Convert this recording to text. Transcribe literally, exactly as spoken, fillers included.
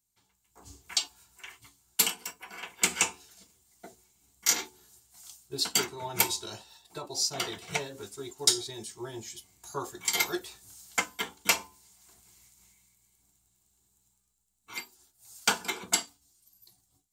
This big one, just a double-sided head, but three-quarters inch wrench is perfect for it.